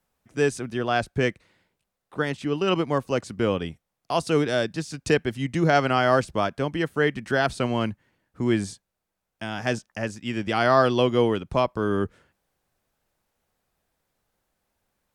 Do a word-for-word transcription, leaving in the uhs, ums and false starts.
this with your last pick grants you a little bit more flexibility. Also, uh, just a tip, if you do have an I R spot, don't be afraid to draft someone who is uh, has has either the I R logo or the pup or